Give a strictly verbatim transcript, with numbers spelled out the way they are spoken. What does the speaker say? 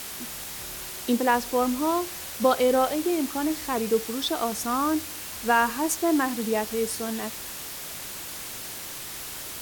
این پلتفرم‌ها با ارائه امکان خرید و فروش آسان و حذف محدودیت‌های سنتی